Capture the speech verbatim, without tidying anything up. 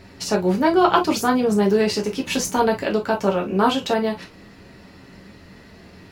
głównego, a tuż za nim znajduje się taki przystanek Edukator na życzenie.